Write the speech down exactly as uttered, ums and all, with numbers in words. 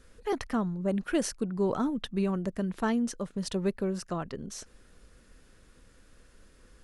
had come when Chris could go out beyond the confines of Mister Vickers' gardens.